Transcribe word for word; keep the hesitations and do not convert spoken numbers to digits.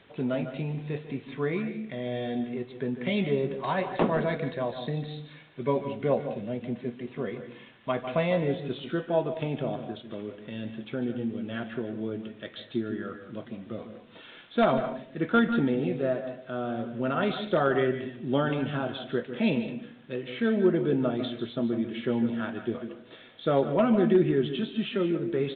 in nineteen fifty-three, and it's been painted, I, as far as I can tell, since the boat was built in nineteen fifty-three. My plan is to strip all the paint off this boat and to turn it into a natural wood exterior looking boat. So it occurred to me that uh, when I started learning how to strip paint, that it sure would have been nice for somebody to show me how to do it. So what I'm going to do here is just to show you the basics